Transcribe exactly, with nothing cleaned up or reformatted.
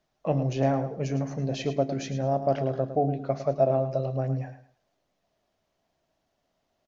El museu és una fundació patrocinada per la República Federal d'Alemanya.